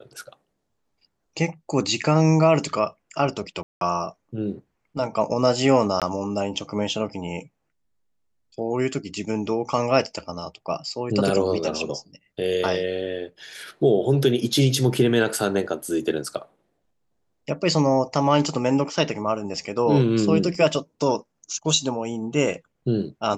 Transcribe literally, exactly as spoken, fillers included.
なんですか？結構時間があるとか、ある時とか、うん。なんか同じような問題に直面した時に、こういう時自分どう考えてたかなとか、そういったなるほど、時も見たなるほど。りしますね。はい。えー、もう本当に一日も切れ目なくさんねんかん続いてるんですか？やっぱりその、たまにちょっとめんどくさい時もあるんですけうんど、そういううん時はちょっと少しでもいいんで、うん。うん。あ